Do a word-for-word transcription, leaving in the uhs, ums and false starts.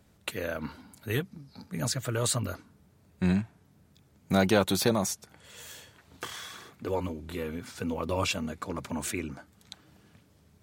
Och eh, det är ganska förlösande. Mm. När grät du senast? Det var nog för några dagar sedan när jag kollade på någon film.